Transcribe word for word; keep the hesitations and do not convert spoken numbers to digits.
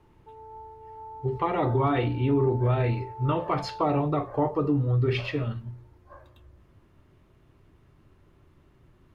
O Paraguai e o Uruguai não participarão da Copa do Mundo este ano.